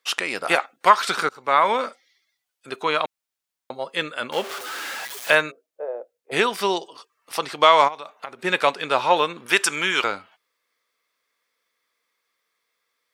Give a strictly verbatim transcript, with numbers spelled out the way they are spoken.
Wat ken je daar? Ja, prachtige gebouwen. En daar kon je allemaal in en op. En uh, heel veel van die gebouwen hadden aan de binnenkant in de hallen witte muren.